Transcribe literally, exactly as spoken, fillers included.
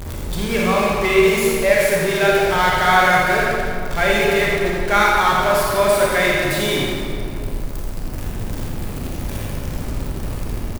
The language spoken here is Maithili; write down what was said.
कि हम पेरिस एक्स दिलक आकारक फैल के तुक्का आपस कऽ सकैत छी?